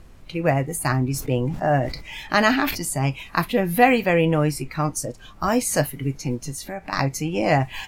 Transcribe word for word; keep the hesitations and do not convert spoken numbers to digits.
where the sound is being heard. And I have to say, after a very, very noisy concert, I suffered with tinnitus for about a year.